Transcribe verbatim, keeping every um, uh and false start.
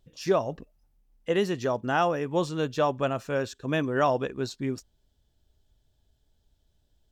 job. It is a job now. It wasn't a job when I first come in with Rob. It was we